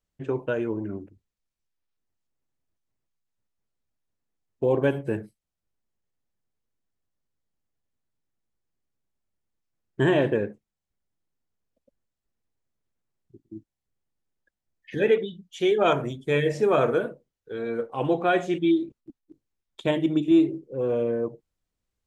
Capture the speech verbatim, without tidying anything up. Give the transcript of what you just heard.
çok daha iyi oynuyordu. Forvet de. Evet, evet. Şöyle bir şey vardı, hikayesi vardı. Ee, Amokachi bir kendi milli